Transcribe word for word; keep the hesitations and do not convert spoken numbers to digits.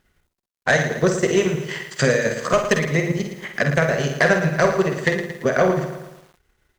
ايوه بص ايه، في في خط رجلين دي، انا بتاع ده ايه، انا من اول الفيلم واول